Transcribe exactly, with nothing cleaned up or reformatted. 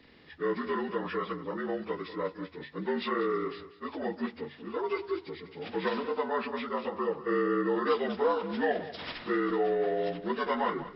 Pero Cristo le gusta no ser gente. A mí me gusta destilar Cristos. Entonces, es como el Cristos. ¿Y sabes es Cristos esto? O sea, no está tan mal, eso casi está tan peor. Eh, ¿Lo debería comprar? No. Pero no está tan mal.